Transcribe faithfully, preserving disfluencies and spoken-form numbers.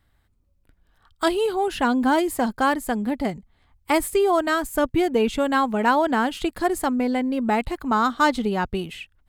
અહીં હું શાંઘાઈ સહકાર સંગઠન એસસીઓના સભ્ય દેશોના વડાઓના શિખર સંમેલનની બેઠકમાં હાજરી આપીશ.